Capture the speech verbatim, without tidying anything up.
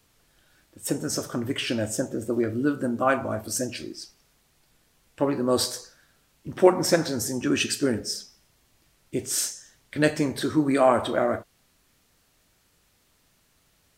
That sentence of conviction, that sentence that we have lived and died by for centuries. Probably the most important sentence in Jewish experience. It's connecting to who we are, to our